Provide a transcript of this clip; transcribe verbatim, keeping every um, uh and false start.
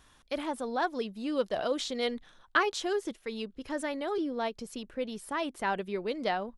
It has a lovely view of the ocean, and I chose it for you because I know you like to see pretty sights out of your window.